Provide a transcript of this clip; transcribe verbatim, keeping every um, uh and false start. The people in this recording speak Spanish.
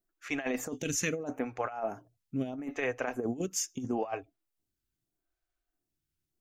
finalizó tercero la temporada, nuevamente detrás de Woods y Duval.